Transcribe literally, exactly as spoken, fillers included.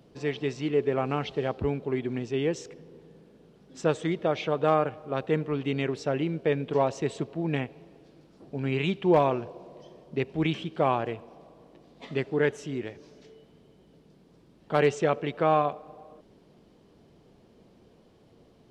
patruzeci de zile de la nașterea pruncului dumnezeiesc, s-a suit așadar la templul din Ierusalim pentru a se supune unui ritual de purificare, de curățire, care se aplica